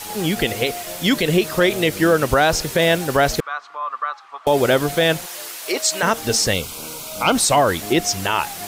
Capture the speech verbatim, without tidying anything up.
You can hate you can hate Creighton if you're a Nebraska fan, Nebraska basketball, Nebraska football, whatever fan. It's not the same. I'm sorry, it's not.